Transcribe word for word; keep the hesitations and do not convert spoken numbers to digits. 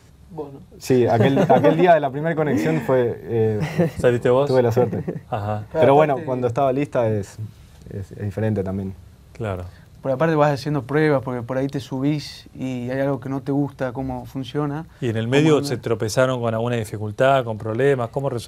Vos, ¿no? Sí, aquel, aquel día de la primera conexión fue... Eh, ¿Saliste vos? Tuve la suerte. Ajá. Pero bueno, cuando estaba lista es, es, es diferente también. Claro. Por aparte vas haciendo pruebas, porque por ahí te subís y hay algo que no te gusta, cómo funciona. ¿Y en el medio se tropezaron con alguna dificultad, con problemas? ¿Cómo resolvieron?